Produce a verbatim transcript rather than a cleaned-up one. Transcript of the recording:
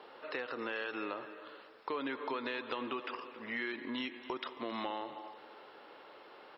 éternelle qu'on ne connaît dans d'autres lieux ni autres moments.